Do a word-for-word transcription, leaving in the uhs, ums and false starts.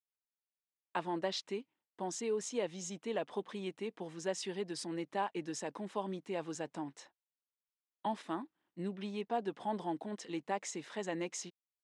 Avant d'acheter, pensez aussi à visiter la propriété pour vous assurer de son état et de sa conformité à vos attentes. Enfin, n'oubliez pas de prendre en compte les taxes et frais annexes